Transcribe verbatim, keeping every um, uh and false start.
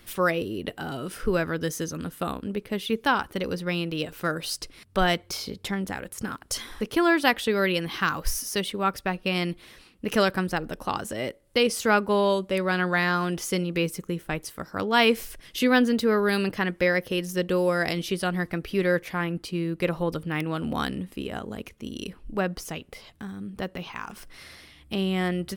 afraid of whoever this is on the phone because she thought that it was Randy at first, but it turns out it's not. The killer's actually already in the house, so she walks back in. The killer comes out of the closet. They struggle. They run around. Sydney basically fights for her life. She runs into her room and kind of barricades the door, and she's on her computer trying to get a hold of nine one one via, like, the website um, that they have. And